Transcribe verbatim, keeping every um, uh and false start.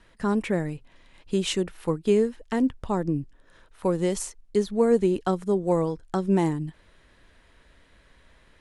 contrary, he should forgive and pardon, for this is worthy of the world of man.